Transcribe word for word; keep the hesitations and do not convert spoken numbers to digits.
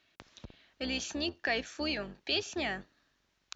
лесник кайфую песня